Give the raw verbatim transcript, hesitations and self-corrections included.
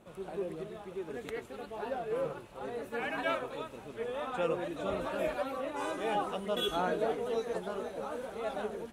चलो अंदर